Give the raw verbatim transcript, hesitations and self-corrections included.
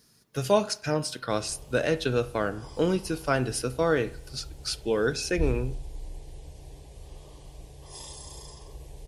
The fox pounced across the edge of the farm, only to find a safari explorer singing.